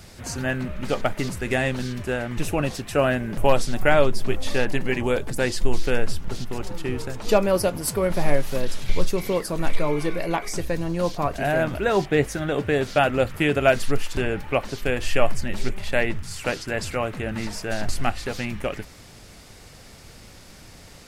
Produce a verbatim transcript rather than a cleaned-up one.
And then we got back into the game and um, just wanted to try and quieten the crowds, which uh, didn't really work because they scored first. Looking forward to Tuesday. John Mills up to scoring for Hereford. What's your thoughts on that goal? Was it a bit of laxity defending on your part, do you um, think? A little bit, and a little bit of bad luck. A few of the lads rushed to block the first shot and it's ricocheted straight to their striker and he's uh, smashed it. I think he got the